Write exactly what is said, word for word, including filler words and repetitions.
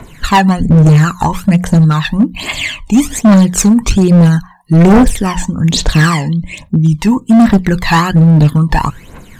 dreimal im Jahr aufmerksam machen. Dieses Mal zum Thema Loslassen und Strahlen, wie du innere Blockaden, darunter auch